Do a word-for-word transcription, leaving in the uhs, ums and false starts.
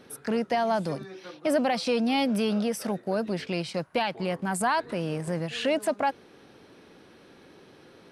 Скрытая ладонь. Из обращения деньги с рукой вышли еще пять лет назад, и завершится процесс